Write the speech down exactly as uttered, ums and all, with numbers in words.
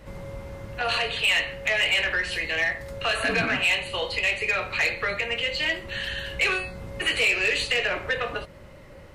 Oh, I can't. I have an anniversary dinner. Plus, I've got my hands full. Two nights ago, a pipe broke in the kitchen. It was a deluge. They had to rip up the